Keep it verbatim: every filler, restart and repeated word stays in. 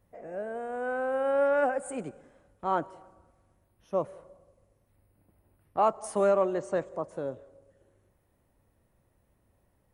آه سيدي هانت شوف هاد التصويره اللي صيفطت